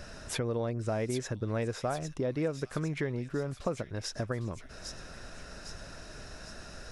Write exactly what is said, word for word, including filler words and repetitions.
As her little anxieties had been laid aside, the idea of the coming journey grew in pleasantness every moment.